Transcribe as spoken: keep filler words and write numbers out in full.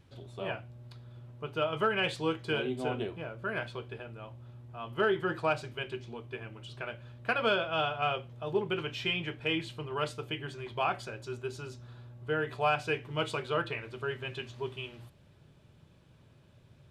So yeah, but uh, a very nice look to, what are you gonna to do? yeah, very nice look to him though. Um, very very classic vintage look to him, which is kind of kind of a, a a little bit of a change of pace from the rest of the figures in these box sets. As this is very classic, much like Zartan. It's a very vintage looking